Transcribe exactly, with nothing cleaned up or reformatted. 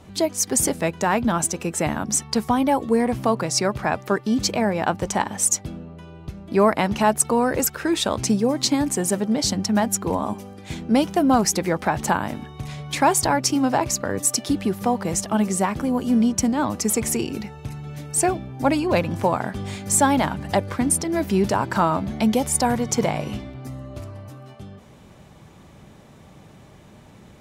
subject-specific diagnostic exams to find out where to focus your prep for each area of the test. Your MCAT score is crucial to your chances of admission to med school. Make the most of your prep time. Trust our team of experts to keep you focused on exactly what you need to know to succeed. So, what are you waiting for? Sign up at Princeton Review dot com and get started today.